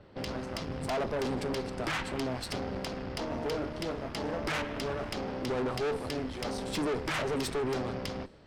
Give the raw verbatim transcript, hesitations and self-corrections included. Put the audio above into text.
Fala pra gente onde é que tá, deixa eu mostrar. Aqui, ó, tá guarda-roupa. Se tiver, faz a vistoria lá.